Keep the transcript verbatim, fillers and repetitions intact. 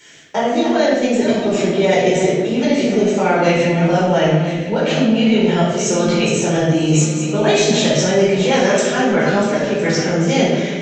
And I think one of the things that people forget is that even if you live far away from your loved one, what can you do to help facilitate some of these relationships? I mean, again, that's kind of where conflict keepers comes in.